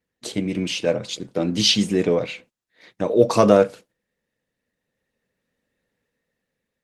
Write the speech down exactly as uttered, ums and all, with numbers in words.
Kemirmişler açlıktan. Diş izleri var. Ya o kadar